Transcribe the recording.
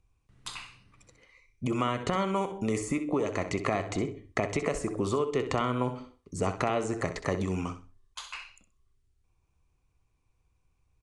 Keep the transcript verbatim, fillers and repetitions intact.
Jumatano ni siku ya katikati katika siku zote tano za kazi katika juma.